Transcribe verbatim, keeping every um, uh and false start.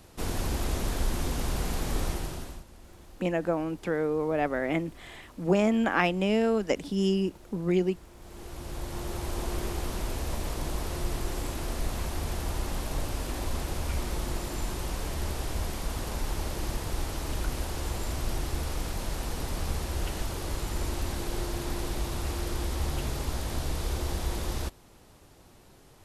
you know, going through or whatever. And when I knew that he really